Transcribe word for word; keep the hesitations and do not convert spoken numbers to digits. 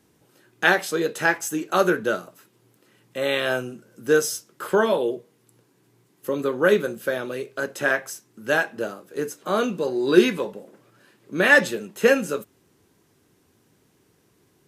actually attacks the other dove. And this crow from the raven family attacks that dove. It's unbelievable. Imagine tens of